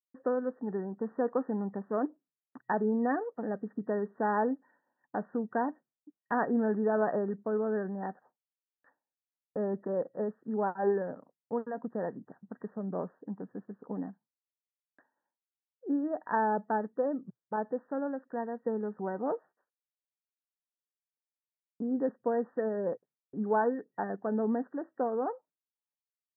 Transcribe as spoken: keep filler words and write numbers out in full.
todos los ingredientes secos en un tazón, harina, la pizquita de sal, azúcar, ah, y me olvidaba el polvo de hornear, eh, que es igual una cucharadita, porque son dos, entonces es una. Y aparte, bates solo las claras de los huevos. Y después, eh, igual, uh, cuando mezcles todo,